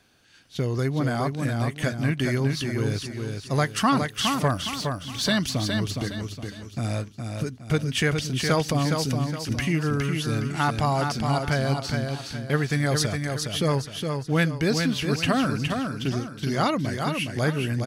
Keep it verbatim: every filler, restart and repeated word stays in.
So they went so out they went and out, they cut new deals, cut new deals with, with electronics, electronics firms. firms. Samsung, Samsung was a big one. Was a big one. Uh, uh, put, putting uh, chips in cell phones, cell phones and computers, computers and iPods and, and iPads and, iPads and everything else. Everything else so, so when business, when business returned, returned to the, to the automakers later in